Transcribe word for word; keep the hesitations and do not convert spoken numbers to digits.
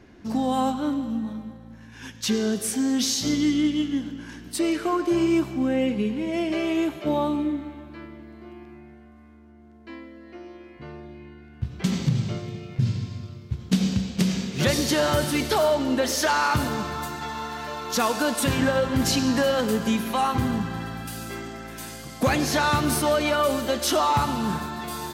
光芒，这次是最后的辉煌。忍着最痛的伤，找个最冷清的地方，关上所有的窗。